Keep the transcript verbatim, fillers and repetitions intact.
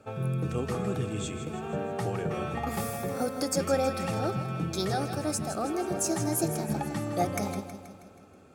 どこまで理事？俺はホットチョコレートよ。昨日殺した女の血を混ぜたの。わかる？